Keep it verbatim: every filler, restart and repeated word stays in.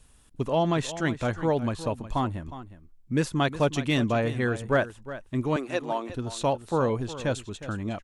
With all my strength I hurled myself upon him, missed my clutch again by a hair's breadth, and going headlong into the salt furrow his chest was turning up.